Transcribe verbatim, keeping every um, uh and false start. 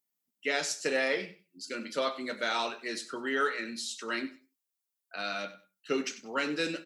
guest today is going to be talking about his career in strength. Uh, Coach Brendan